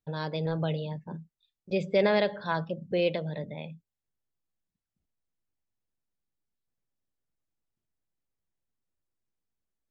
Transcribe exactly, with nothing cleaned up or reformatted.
बना देना बढ़िया सा, जिससे ना मेरा खा के पेट भर जाए।